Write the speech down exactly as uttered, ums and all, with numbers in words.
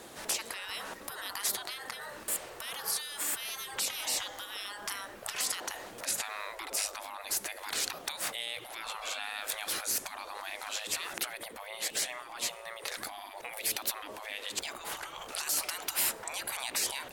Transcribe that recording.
Ciekawe, pomaga studentom. Bardzo fajnym czasie odbywają te warsztaty. Jestem bardzo zadowolony z tych warsztatów i uważam, że wniosły sporo do mojego życia. Człowiek nie powinien się przejmować innymi, tylko mówić to, co ma powiedzieć. Jako forum dla studentów niekoniecznie.